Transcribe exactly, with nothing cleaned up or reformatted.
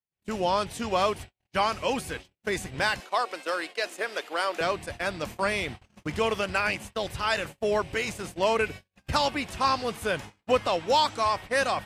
Two on, two out. John Osich facing Matt Carpenter. He gets him the ground out to end the frame. We go to the ninth, still tied at four, bases loaded. Kelby Tomlinson with the walk-off hit off